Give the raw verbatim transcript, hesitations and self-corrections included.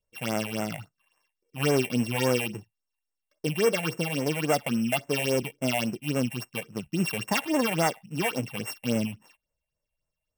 I uh, really enjoyed enjoyed understanding a little bit about the method and even just the, the thesis. Talk a little bit about your interest in